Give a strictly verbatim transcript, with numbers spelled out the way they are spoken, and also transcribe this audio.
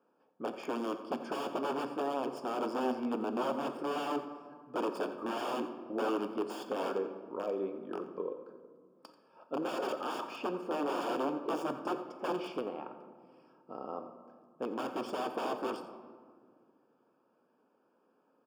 Make sure you keep track of everything. It's not as easy to maneuver through, but it's a great way to get started writing your book. Another option for writing is a dictation app. Um, I think Microsoft offers